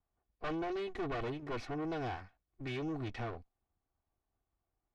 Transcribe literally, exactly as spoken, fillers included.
अन्नानै गोबारै गोरसावनो नाङा, बेयो मुगैथाव।